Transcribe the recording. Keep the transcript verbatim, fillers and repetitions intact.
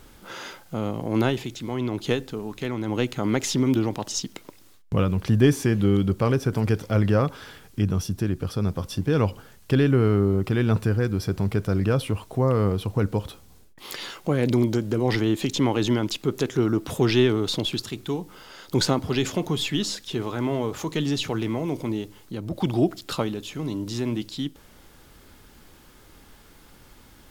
euh, on a effectivement une enquête auquel on aimerait qu'un maximum de gens participent. Voilà, donc l'idée c'est de, de parler de cette enquête ALGA et d'inciter les personnes à participer. Alors, quel est, le, quel est l'intérêt de cette enquête ALGA ? Sur quoi, euh, sur quoi elle porte ? Ouais, donc d'abord je vais effectivement résumer un petit peu peut-être le, le projet euh, sensu stricto. Donc c'est un projet franco-suisse qui est vraiment euh, focalisé sur le Léman. Donc on est, il y a beaucoup de groupes qui travaillent là-dessus, on est une dizaine d'équipes.